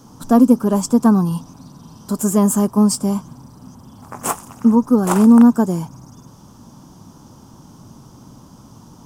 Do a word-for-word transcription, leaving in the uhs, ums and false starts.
二人で暮らしてたのに突然再婚して、僕は家の中で